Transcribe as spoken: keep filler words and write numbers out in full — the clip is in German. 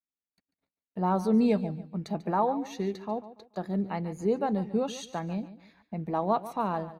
Blasonierung: Unter blauem Schildhaupt, darin eine silberne Hirschstange, ein blauer Pfahl.